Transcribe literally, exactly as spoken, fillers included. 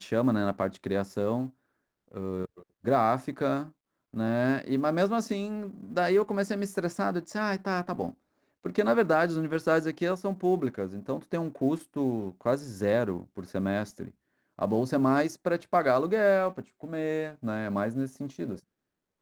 chama, né, na parte de criação uh, gráfica, né? E, mas mesmo assim, daí eu comecei a me estressar, eu disse, ah, tá, tá bom. Porque, na verdade, as universidades aqui, elas são públicas, então tu tem um custo quase zero por semestre. A bolsa é mais para te pagar aluguel, para te comer, né? É mais nesse sentido, assim.